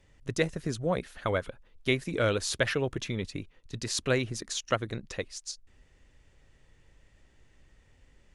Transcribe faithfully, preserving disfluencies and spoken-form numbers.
The death of his wife, however, gave the Earl a special opportunity to display his extravagant tastes.